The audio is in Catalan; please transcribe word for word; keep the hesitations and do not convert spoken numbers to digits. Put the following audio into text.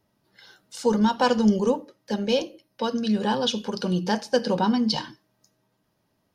Formar part d'un grup també pot millorar les oportunitats de trobar menjar.